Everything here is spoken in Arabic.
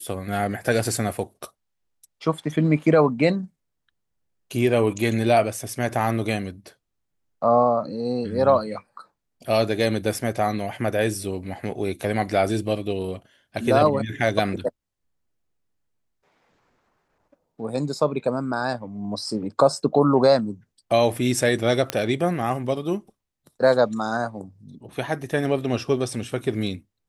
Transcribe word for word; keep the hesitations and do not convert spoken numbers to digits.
بص، انا محتاج اساسا افك. شفت فيلم كيرة والجن؟ كيرة والجن، لا بس سمعت عنه جامد. اه، ايه ايه مم. رأيك؟ اه ده جامد، ده سمعت عنه احمد عز ومحمود وكريم عبد العزيز برضو. اكيد لا، هيبقى وهند عاملين حاجه صبري جامده. وهند صبري كمان معاهم ممثلين، الكاست كله جامد. اه وفي سيد رجب تقريبا معاهم برضو. رجب معاهم. وفي حد تاني برضو مشهور بس مش فاكر مين.